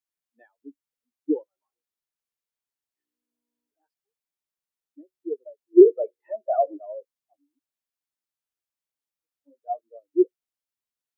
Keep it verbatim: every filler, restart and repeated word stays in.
Now, this is blowing my mind. Next deal that I see is like ten thousand dollars a month. twenty thousand dollars a deal.